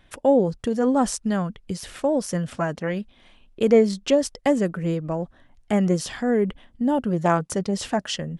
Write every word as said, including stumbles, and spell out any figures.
If all to the last note is false in flattery, it is just as agreeable, and is heard not without satisfaction.